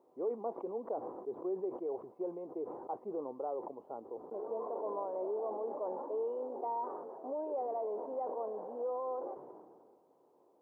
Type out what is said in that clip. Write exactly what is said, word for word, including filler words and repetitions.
Y hoy más que nunca, después de que oficialmente ha sido nombrado como santo. Me siento, como le digo, muy contenta, muy agradecida con Dios.